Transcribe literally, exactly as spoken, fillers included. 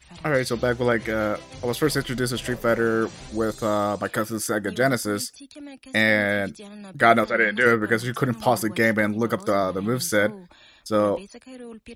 Alright, so back with like, uh, I was first introduced to Street Fighter with uh, my cousin's Sega Genesis, and God knows I didn't do it because you couldn't pause the game and look up the, the moveset. So